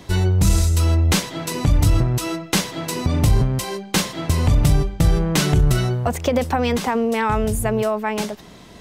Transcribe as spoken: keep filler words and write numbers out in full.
Od kiedy pamiętam, miałam zamiłowanie do